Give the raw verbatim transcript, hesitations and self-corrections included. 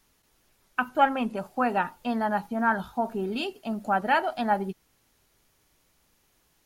Actualmente juega en la National Hockey League, encuadrado en la División